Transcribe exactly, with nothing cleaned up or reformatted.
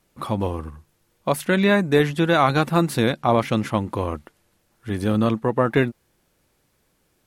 খবর অস্ট্রেলিয়ায় দেশজুড়ে আঘাত হানছে আবাসন সংকট। রিজিওনাল প্রপার্টির